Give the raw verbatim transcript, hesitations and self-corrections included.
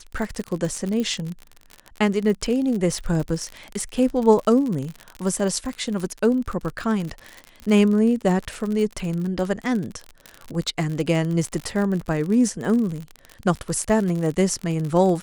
practical destination, and in attaining this purpose is capable only of a satisfaction of its own proper kind, namely that from the attainment of an end, which end again is determined by reason only, notwithstanding that this may involve